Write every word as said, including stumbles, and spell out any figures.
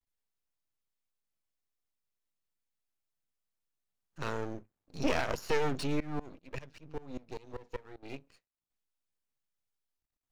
Um, yeah, so do you, you have people you game with every week?